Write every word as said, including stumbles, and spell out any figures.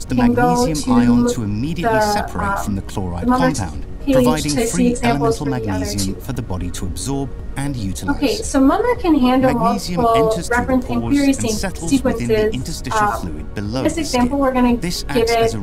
the magnesium ion to immediately the, separate um, from the chloride the compound, providing free elemental magnesium for the body to absorb and utilize. Okay, so Mummer can handle magnesium multiple reference and query sequences. The interstitial uh, fluid below this example, we're going to give it